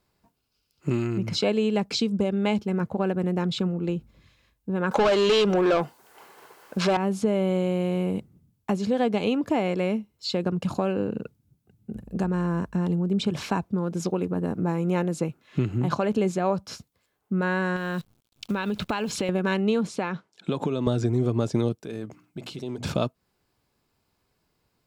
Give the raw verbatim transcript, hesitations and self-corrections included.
קשה לי להקשיב באמת למה קורה לבן אדם שמולי, ומה קורה לי מולו. ואז, אז יש לי רגעים כאלה, שגם ככל, גם הלימודים של פאפ מאוד עזרו לי בעניין הזה. היכולת לזהות מה, מה המטופל עושה ומה אני עושה. לא כל המאזינים והמאזינות מכירים את פאפ.